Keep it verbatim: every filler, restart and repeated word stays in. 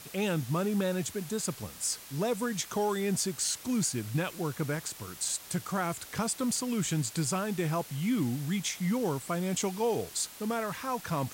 and money management disciplines. Leverage Corient's exclusive network of experts to craft custom solutions designed to help you reach your financial goals, no matter how complex